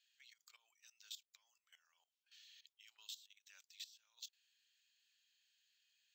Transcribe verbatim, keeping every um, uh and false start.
you go in this bone marrow, you will see that the cells